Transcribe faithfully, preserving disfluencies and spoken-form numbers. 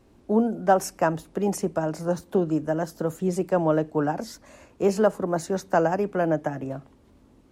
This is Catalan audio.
Un dels camps principals d'estudi de l'astrofísica moleculars és la formació estel·lar i planetària.